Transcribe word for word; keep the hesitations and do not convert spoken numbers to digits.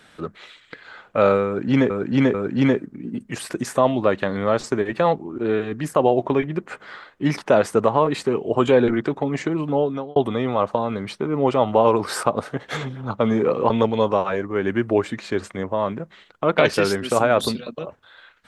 Ee, yine yine yine üst- İstanbul'dayken, üniversitedeyken e, bir sabah okula gidip ilk derste daha işte o hocayla birlikte konuşuyoruz. Ne, ol- ne oldu, neyin var falan demiş. Dedim hocam varoluş sağlığı hani anlamına dair böyle bir boşluk içerisindeyim falan diye. Kaç Arkadaşlar demişler yaşındasın bu hayatın sırada?